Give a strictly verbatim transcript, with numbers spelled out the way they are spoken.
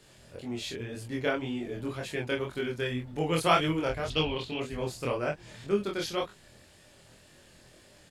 jakimiś zbiegami Ducha Świętego, który tutaj błogosławił na każdą po prostu możliwą stronę. Był to też rok